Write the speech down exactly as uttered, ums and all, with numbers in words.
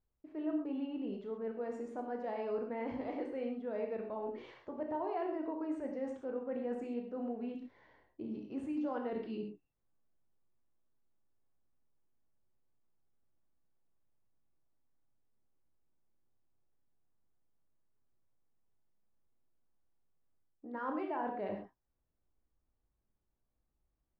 Film मिली ही नहीं जो मेरे को ऐसे समझ आए और मैं ऐसे एंजॉय कर पाऊँ। तो बताओ यार, मेरे को कोई सजेस्ट करो बढ़िया सी एक दो मूवी इसी जॉनर की। नाम ही डार्क है।